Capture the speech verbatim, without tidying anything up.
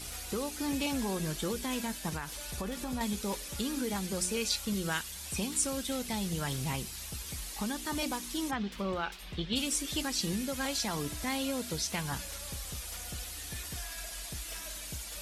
同訓連合の状態だったが、ポルトガルとイングランド正式には戦争状態にはいない。このためバッキンガム公はイギリス東インド会社を訴えようとしたが、